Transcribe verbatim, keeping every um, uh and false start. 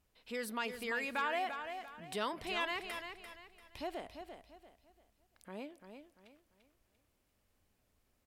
Here's my Here's theory, my about, theory it. about it. Don't panic. Don't panic. Pivot. Pivot. Pivot. Right? Right? Right?